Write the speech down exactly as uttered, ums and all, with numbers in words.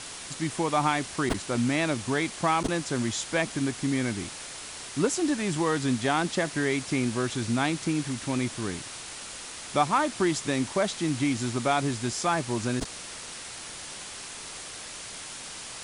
before the high priest, a man of great prominence and respect in the community. Listen to these words in John chapter eighteen, verses nineteen through twenty-three. The high priest then questioned Jesus about his disciples and his